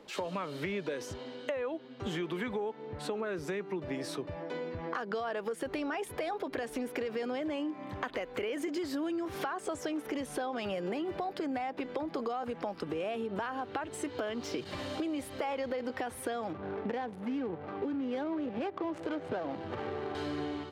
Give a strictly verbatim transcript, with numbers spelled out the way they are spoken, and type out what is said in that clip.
transforma vidas. Eu, Gil do Vigor, sou um exemplo disso. Agora você tem mais tempo para se inscrever no Enem. Até treze de junho, faça a sua inscrição em enem ponto inep ponto gov ponto br barra participante. Ministério da Educação, Brasil, União e Reconstrução.